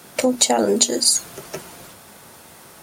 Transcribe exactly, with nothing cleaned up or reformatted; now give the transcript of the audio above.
challenges